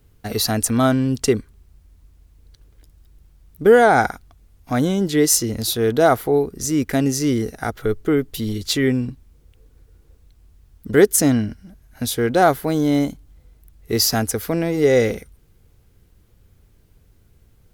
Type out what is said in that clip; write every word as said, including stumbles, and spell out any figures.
na Asantman ntam. Bere a Ɔhene Jesse nsɔredaafo zii kan zii aprɛprɛ pii akyiri no, Britain nsɔredaafo nye asantefo no yɛ